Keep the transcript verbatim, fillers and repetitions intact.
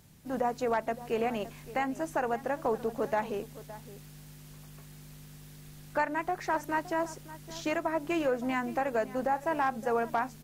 दुधाचे वाटप केल्याने त्यांचं सर्वत्र कौतुक होत आहे। कर्नाटक शासनाच्या क्षीरभाग्य योजनेअंतर्गत दुधाचा लाभ जवळपास